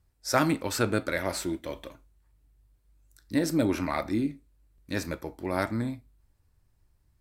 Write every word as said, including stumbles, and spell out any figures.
sami o sebe prehlasujú toto. Nie sme už mladí, nie sme populárni,